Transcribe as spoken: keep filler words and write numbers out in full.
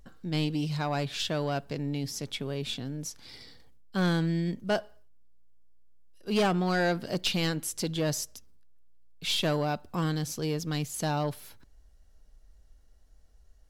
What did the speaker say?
maybe how I show up in new situations. Um, but yeah, more of a chance to just show up honestly as myself.